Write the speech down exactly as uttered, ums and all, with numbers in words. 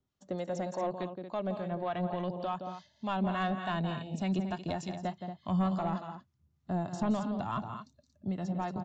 mitä sen kolmenkymmenen vuoden kuluttua maailma näyttää, niin senkin takia sitten on hankala ö, sanottaa, mitä se vaikuttaa